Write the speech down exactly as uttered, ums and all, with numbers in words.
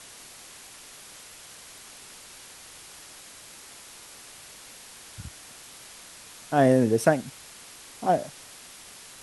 Ah, det är sant. Ah,